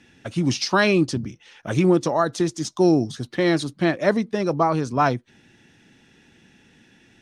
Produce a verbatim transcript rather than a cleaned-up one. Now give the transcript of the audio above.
Like he was trained to be. Like he went to artistic schools. His parents was parents. Everything about his life